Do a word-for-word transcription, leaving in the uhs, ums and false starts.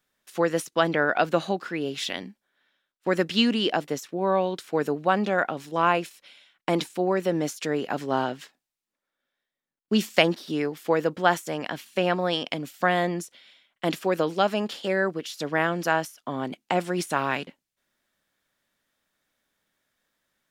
for the splendor of the whole creation, for the beauty of this world, for the wonder of life, and for the mystery of love. We thank you for the blessing of family and friends, and for the loving care which surrounds us on every side.